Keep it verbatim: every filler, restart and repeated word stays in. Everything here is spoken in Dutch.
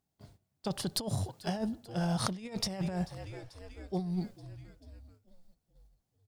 dat we toch uh, uh, geleerd hebben om